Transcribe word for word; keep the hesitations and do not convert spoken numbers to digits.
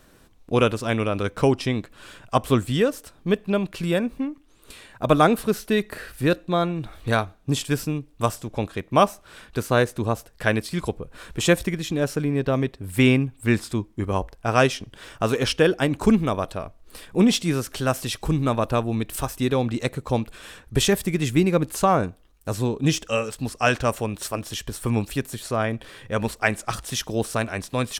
oder das ein oder andere Coaching absolvierst mit einem Klienten. Aber langfristig wird man ja nicht wissen, was du konkret machst. Das heißt, du hast keine Zielgruppe. Beschäftige dich in erster Linie damit, wen willst du überhaupt erreichen. Also erstell einen Kundenavatar. Und nicht dieses klassische Kundenavatar, womit fast jeder um die Ecke kommt. Beschäftige dich weniger mit Zahlen. Also nicht, äh, es muss Alter von zwanzig bis fünfundvierzig sein, er muss eins Komma achtzig groß sein, eins Komma neunzig